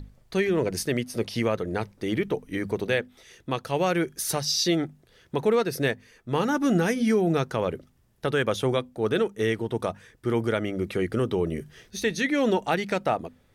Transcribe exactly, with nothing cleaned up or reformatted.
というのがですねみっつのキーワードになっているということで、まあ、変わる、刷新、まあ、これはですね学ぶ内容が変わる。例えば小学校での英語とかプログラミング教育の導入、そして授業のあり方、まあ